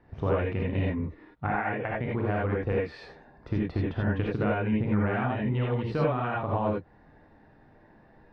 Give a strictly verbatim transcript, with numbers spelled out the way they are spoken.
athletic, and, and I, I think we have what it takes to, to turn just about anything around. And, you know, when you sell non-alcoholic